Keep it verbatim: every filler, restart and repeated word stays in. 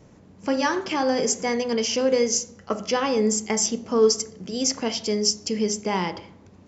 For young Keller is standing on the shoulders of giants as he posed these questions to his dad.